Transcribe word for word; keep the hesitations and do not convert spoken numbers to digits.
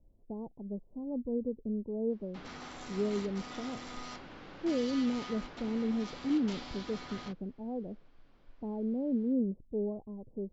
that of the celebrated engraver William Phelps, who, notwithstanding his eminent position as an artist, by no means bore out his